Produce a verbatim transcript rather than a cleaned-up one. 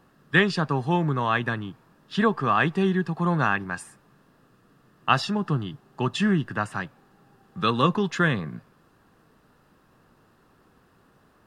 電車とホームの間に広く空いているところがあります。足元にご注意ください。The local train